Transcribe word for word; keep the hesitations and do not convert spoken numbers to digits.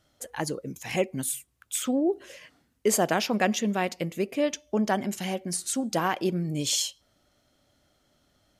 also im Verhältnis zu, ist er da schon ganz schön weit entwickelt und dann im Verhältnis zu da eben nicht.